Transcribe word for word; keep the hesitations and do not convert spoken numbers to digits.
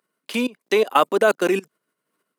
की ते आपदा करील